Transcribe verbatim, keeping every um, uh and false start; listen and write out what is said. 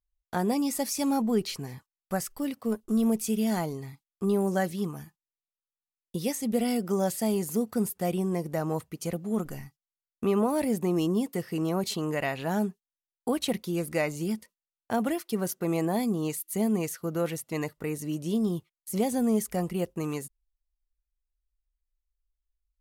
Она не совсем обычна, поскольку нематериальна, неуловима. Я собираю голоса из окон старинных домов Петербурга, мемуары знаменитых и не очень горожан, очерки из газет, обрывки воспоминаний и сцены из художественных произведений, связанные с конкретными